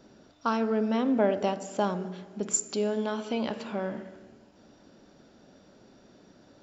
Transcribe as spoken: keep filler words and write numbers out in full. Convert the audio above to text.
I remember that some, but still nothing of her.